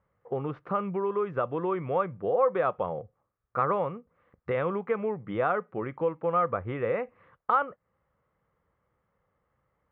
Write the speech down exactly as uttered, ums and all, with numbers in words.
অনুষ্ঠানবোৰলৈ যাবলৈ মই বৰ বেয়া পাওঁ কাৰণ তেওঁলোকে মোৰ বিয়াৰ পৰিকল্পনাৰ বাহিৰে আন